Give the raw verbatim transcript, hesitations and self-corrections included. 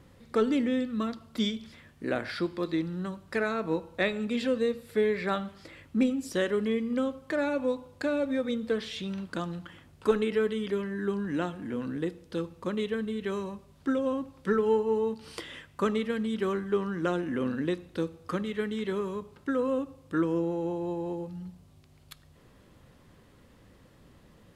Calile Martí, la sopa de no cravo en guiso de feijão. Minceron no cravo, cabio vinto shinkan. Con ironiro lula, lunletto, con ironiro plo plo. Con ironiro lula, lunletto, con ironiro plo plo.